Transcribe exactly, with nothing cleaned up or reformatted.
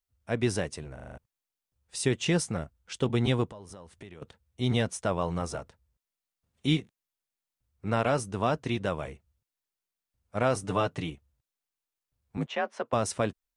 Обязательно. Все честно, чтобы не выползал вперед и не отставал назад. И на раз, два, три давай. Раз, два, три. Мчаться по асфальту.